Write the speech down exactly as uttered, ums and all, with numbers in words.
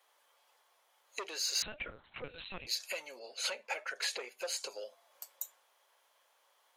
It is the centre for the city's annual Saint Patrick's Day Festival.